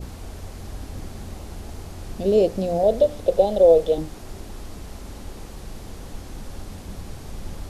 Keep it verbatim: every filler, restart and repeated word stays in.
Летний отдых в Таганроге.